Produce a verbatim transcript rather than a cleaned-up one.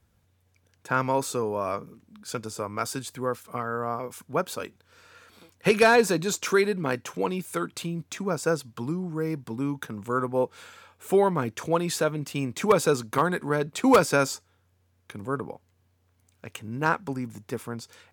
Tom also uh, sent us a message through our, our uh, website. Hey guys, I just traded my twenty thirteen two S S Blu-ray Blue convertible for my twenty seventeen two S S Garnet Red two S S convertible. I cannot believe the difference